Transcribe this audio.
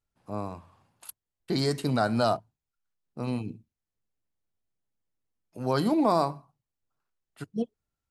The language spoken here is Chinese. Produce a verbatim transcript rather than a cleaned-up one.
啊，这也挺难的。嗯，我用啊，直播